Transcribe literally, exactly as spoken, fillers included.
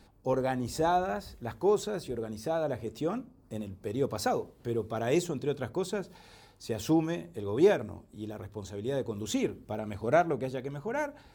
organizadas las cosas y organizada la gestión en el periodo pasado. Pero para eso, entre otras cosas, se asume el gobierno y la responsabilidad de conducir para mejorar lo que haya que mejorar